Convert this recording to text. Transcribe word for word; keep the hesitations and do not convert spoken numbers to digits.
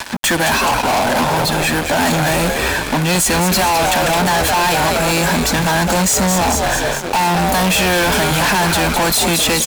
准备好了，然后就是本来因为我们这个节目叫找找耐发，以后可以很频繁的更新了，嗯，但是很遗憾，就是过去这